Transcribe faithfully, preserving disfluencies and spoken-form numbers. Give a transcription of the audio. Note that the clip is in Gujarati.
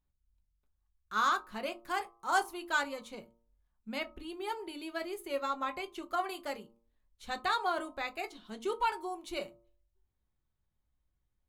આ ખરેખર અસ્વીકાર્ય છે! મેં પ્રીમિયમ ડિલિવરી સેવા માટે ચૂકવણી કરી, છતાં મારું પેકેજ હજુ પણ ગુમ છે!